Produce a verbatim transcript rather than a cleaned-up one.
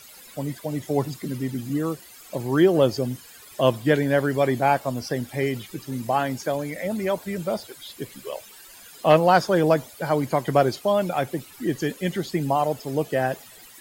twenty twenty-four is going to be the year of realism, of getting everybody back on the same page between buying, selling, and the L P investors, if you will. Uh, and lastly, I like how we talked about his fund. I think it's an interesting model to look at